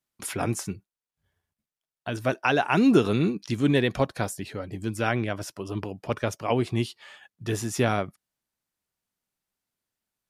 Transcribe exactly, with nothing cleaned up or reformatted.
Pflanzen. Also, weil alle anderen, die würden ja den Podcast nicht hören. Die würden sagen, ja, was, so einen Podcast brauche ich nicht. Das ist ja